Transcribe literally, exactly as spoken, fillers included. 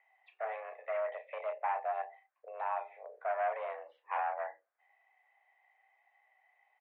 Spring, they were defeated by the Novgorodians, however.